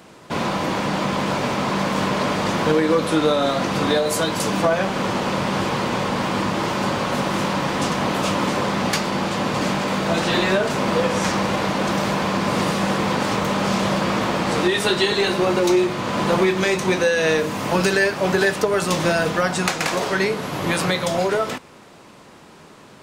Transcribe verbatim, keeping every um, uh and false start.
Then we go to the to the other side to the fryer. Jelly there? Yes. So this is a jelly as well that we that we've made with the all the le all the leftovers of the branches of the broccoli. We just make a water.